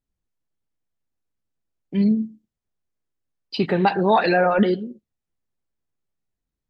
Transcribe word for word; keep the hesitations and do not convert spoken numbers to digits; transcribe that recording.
Ừ. Chỉ cần bạn gọi là nó đến.